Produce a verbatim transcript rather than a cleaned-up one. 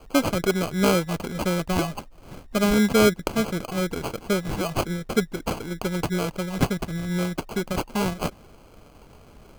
Of course I did not know what it was all about, but I enjoyed the pleasant odours that filled us up and the tidbits that were given to know the license and the mood to the heart.